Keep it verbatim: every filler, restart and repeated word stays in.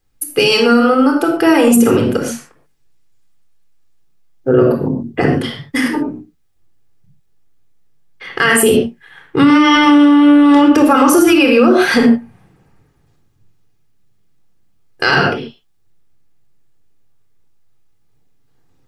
Este, no, no, no toca instrumentos, solo como canta. Ah, sí. Mm, ¿tu famoso sigue vivo? Ah, ok.